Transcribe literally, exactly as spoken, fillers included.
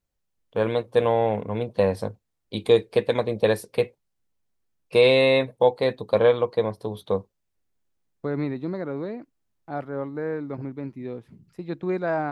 Realmente no, no me interesa. ¿Y qué, qué tema te interesa? ¿Qué, qué enfoque de tu carrera es lo que más te gustó? Pues mire, yo me gradué alrededor del dos mil veintidós. Sí, yo tuve la,